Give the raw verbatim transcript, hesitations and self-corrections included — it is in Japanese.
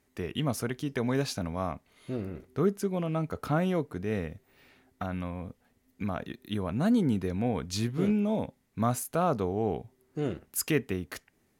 で今それ聞いて思い出したのは、うんうん、ドイツ語のなんか慣用句であの、まあ、要は何にでも自分のマスタードをつけていくっ